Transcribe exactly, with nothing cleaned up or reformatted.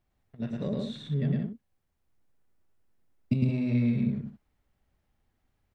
A las dos, ya. Eh,